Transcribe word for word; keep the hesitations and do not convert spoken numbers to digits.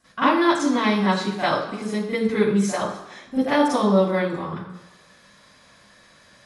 I'm not denying how she felt, because I've been through it myself, but that's all over and gone.